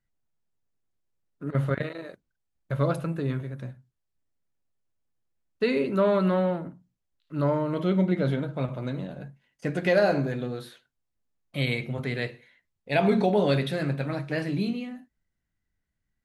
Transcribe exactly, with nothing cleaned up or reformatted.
Me fue, me fue bastante bien, fíjate. Sí, no, no, no, no tuve complicaciones con la pandemia. Siento que eran de los, eh, ¿cómo te diré? Era muy cómodo el hecho de meterme a las clases en línea.